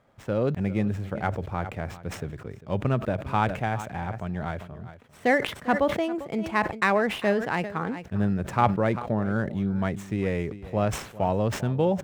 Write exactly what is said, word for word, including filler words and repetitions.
And again, this is for Apple Podcasts specifically. Open up that podcast app on your iPhone. Search Couple Things and tap Our Show's icon. And then in the top right corner, you might see a plus follow symbol.